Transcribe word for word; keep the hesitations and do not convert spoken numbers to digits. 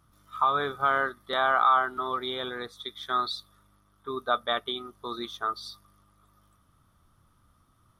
However, there are no real restrictions to the batting positions.